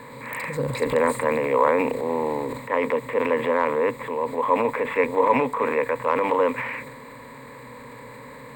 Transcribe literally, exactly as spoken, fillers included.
جنابتان هێوان و تایبەتتر لە جەنابێت و بۆ هەموو کەسێک بۆ هەموو کوردێک ئەتوانم بڵێم